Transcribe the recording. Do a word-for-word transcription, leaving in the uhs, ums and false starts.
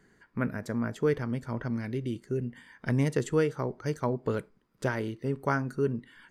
มันอาจจะมาช่วยทำให้เขาทำงานได้ดีขึ้นอันนี้จะช่วยเขาให้เขาเปิดใจได้กว้างขึ้น